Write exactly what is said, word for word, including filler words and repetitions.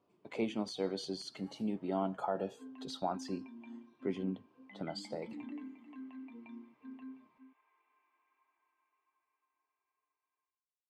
Occasional services continue beyond Cardiff to Swansea, Bridgend to Maesteg.